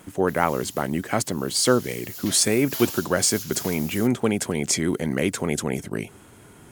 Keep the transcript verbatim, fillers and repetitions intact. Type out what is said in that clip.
four dollars by new customers surveyed who saved with Progressive between June twenty twenty-two and May twenty twenty-three.